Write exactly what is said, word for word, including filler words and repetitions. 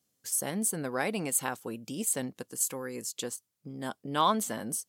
sense and the writing is halfway decent, but the story is just no- nonsense.